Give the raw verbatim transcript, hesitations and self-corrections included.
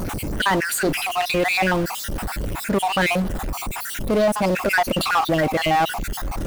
อ่านสุดพอแล้วรู้ไหมเรื่องฉันกลายเป็นข่าวใหญ่ไปแล้ว